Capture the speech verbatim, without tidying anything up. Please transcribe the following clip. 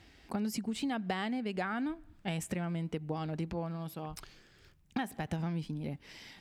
Quando si cucina bene vegano è estremamente buono, tipo non lo so. Aspetta, fammi finire.